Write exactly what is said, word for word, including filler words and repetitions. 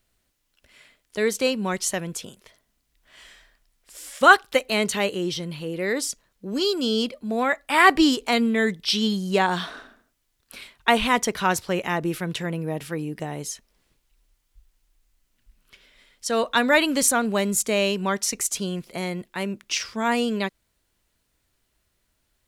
Thursday, March seventeenth. Fuck the anti-Asian haters. We need more Abby energy. I had to cosplay Abby from Turning Red for you guys. So I'm writing this on Wednesday, March sixteenth, and I'm trying not